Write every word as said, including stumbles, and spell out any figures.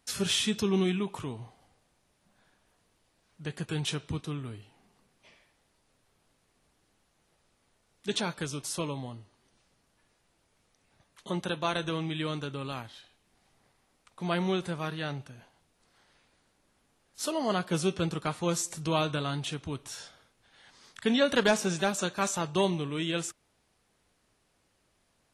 sfârșitul unui lucru decât începutul lui. De ce a căzut Solomon? O întrebare de un milion de dolari, cu mai multe variante. Solomon a căzut pentru că a fost dual de la început. Când el trebuia să zidească casa Domnului, el